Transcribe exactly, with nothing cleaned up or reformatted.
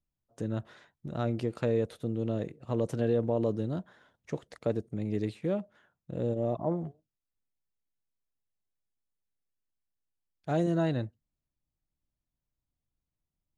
attığına, hangi kayaya tutunduğuna, halatı nereye bağladığına çok dikkat etmen gerekiyor. Ee, ama aynen aynen.